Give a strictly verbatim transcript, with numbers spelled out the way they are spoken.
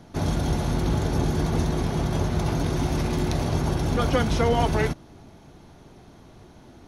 Not trying to show off, right?